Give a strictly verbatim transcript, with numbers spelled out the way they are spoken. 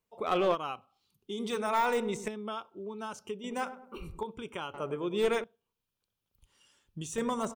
Allora, in generale mi sembra una schedina complicata, devo dire. Mi sembra una